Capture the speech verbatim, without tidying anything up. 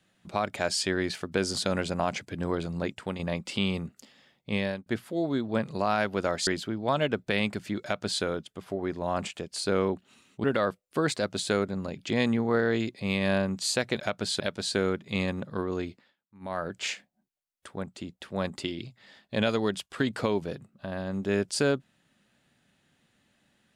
podcast series for business owners and entrepreneurs in late twenty nineteen. And before we went live with our series, we wanted to bank a few episodes before we launched it. So we did our first episode in late January and second episode episode in early March twenty twenty. In other words, pre-COVID. And it's a